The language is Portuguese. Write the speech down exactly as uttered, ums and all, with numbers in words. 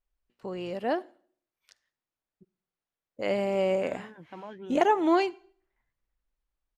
Poeira. É... Hum, E famosinha. era muito.